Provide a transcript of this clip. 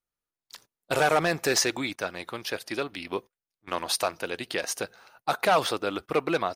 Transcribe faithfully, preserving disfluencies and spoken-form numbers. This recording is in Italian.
Raramente eseguita nei concerti dal vivo, nonostante le richieste, a causa del problematico